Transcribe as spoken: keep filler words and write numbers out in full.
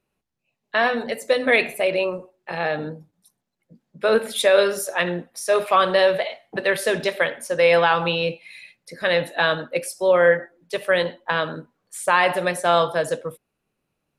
Um, it's been very exciting. Um, both shows I'm so fond of, but they're so different. So they allow me to kind of um, explore different um, sides of myself as a performer.